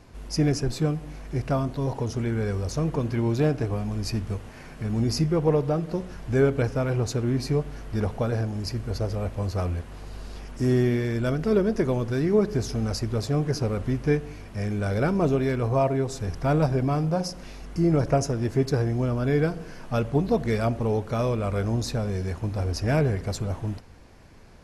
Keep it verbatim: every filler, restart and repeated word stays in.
Sin excepción, estaban todos con su libre deuda. Son contribuyentes con el municipio. El municipio, por lo tanto, debe prestarles los servicios de los cuales el municipio se hace responsable. Eh, lamentablemente, como te digo, esta es una situación que se repite en la gran mayoría de los barrios. Están las demandas y no están satisfechas de ninguna manera, al punto que han provocado la renuncia de, de juntas vecinales, el caso de la Junta.